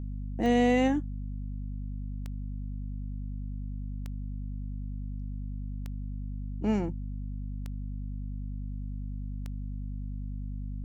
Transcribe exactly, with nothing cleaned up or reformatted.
É. Hum.